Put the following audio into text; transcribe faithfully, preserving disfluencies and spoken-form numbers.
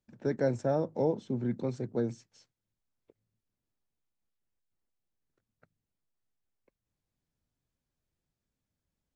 estar cansado o sufrir consecuencias.